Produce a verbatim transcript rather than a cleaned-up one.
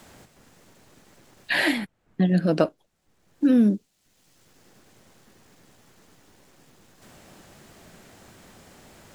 なるほど。うん。